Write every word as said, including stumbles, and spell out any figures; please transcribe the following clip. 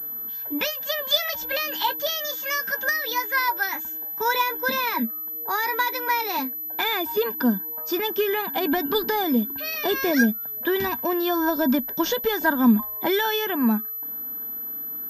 Biz Jimjimich bilan aka-inishni qutlov yozamiz. Ko'ram, ko'ram. Og'rimadingmi hali? Ha, Simka. Sening kuylang aybat bo'ldi hali. Ayt hali. To'yning o'n yilligi deb qo'shib yozarg'ami? Hali oyirmi?